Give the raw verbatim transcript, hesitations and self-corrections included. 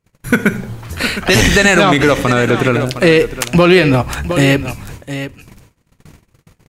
Tenés que tener no, un micrófono del otro lado. Eh, volviendo. volviendo. Eh, eh,